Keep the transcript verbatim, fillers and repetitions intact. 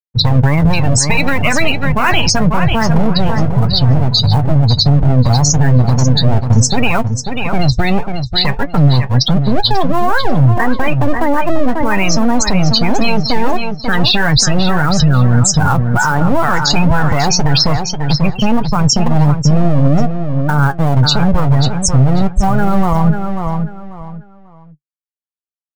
Some Brandhaven's favorite everybody, some Friday, some Friday, ambassador in the W T F studio. It is Bryn Shepherd from Northwestern. I'm great, thanks for having me this morning. So nice to meet you. You too. I'm sure I've seen you around town and stuff. Uh, you are a chamber ambassador, so if you came upon something like me uh, at a chamber event, so in the corner alone.